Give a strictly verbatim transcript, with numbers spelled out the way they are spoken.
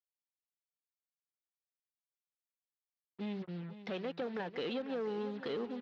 Ừm, thì nói chung là, kiểu, giống như, kiểu